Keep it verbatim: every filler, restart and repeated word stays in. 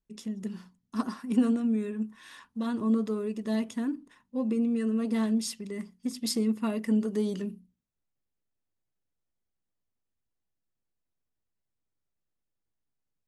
Çekildim. Aa, İnanamıyorum. Ben ona doğru giderken o benim yanıma gelmiş bile. Hiçbir şeyin farkında değilim.